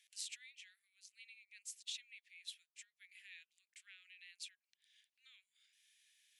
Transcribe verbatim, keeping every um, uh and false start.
The stranger, who was leaning against the chimney-piece with drooping head, looked round and answered, "No."